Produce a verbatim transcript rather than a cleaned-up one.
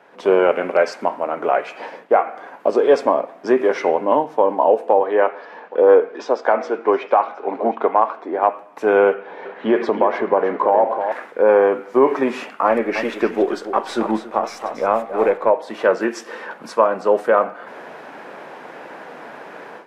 Den Rest machen wir dann gleich. Ja, also erstmal seht ihr schon, ne, vom Aufbau her äh, ist das Ganze durchdacht und gut gemacht. Ihr habt äh, hier zum Beispiel bei dem Korb äh, wirklich eine Geschichte, wo es absolut passt, ja, wo der Korb sicher sitzt. Und zwar insofern,